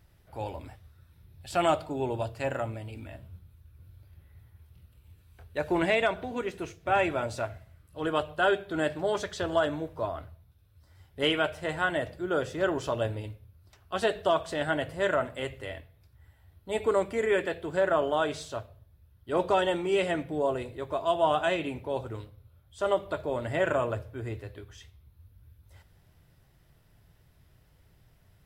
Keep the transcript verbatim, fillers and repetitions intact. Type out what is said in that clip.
kolme. Ja sanat kuuluvat Herramme nimeen. Ja kun heidän puhdistuspäivänsä olivat täyttyneet Mooseksen lain mukaan, veivät he hänet ylös Jerusalemiin, asettaakseen hänet Herran eteen. Niin kuin on kirjoitettu Herran laissa, jokainen miehen puoli, joka avaa äidin kohdun, sanottakoon Herralle pyhitetyksi.